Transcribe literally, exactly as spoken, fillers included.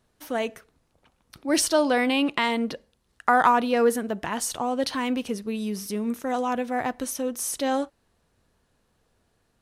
Like, we're still learning, and our audio isn't the best all the time because we use Zoom for a lot of our episodes still.